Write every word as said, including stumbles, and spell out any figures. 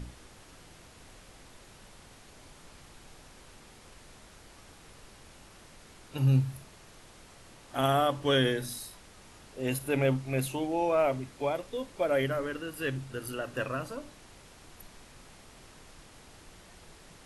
Ujú. Ah, pues, este, me, me subo a mi cuarto para ir a ver desde, desde la terraza.